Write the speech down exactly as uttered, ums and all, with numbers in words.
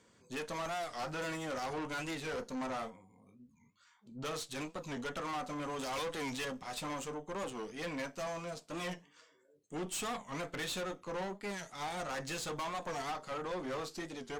જે તમારા આદરણીય રાહુલ ગાંધી છે, તમારા દસ જનપથની ગટરમાં તમે રોજ આળોટીને જે ભાષણો શરૂ કરો છો, એ નેતાઓને તમે પૂછશો અને પ્રેશર કરો કે આ રાજ્યસભામાં પણ આ ખરડો વ્યવસ્થિત રીતે